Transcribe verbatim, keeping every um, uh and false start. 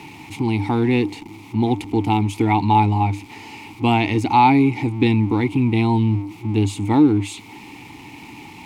Definitely heard it multiple times throughout my life. But as I have been breaking down this verse,